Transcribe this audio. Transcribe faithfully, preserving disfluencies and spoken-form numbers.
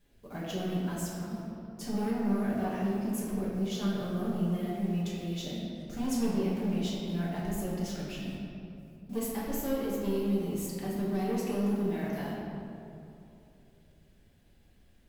are joining us from. To learn more about how you can support Lishan Oloni Land Rematriation, please read the information in our episode description. This episode is being released as the Writers Guild of America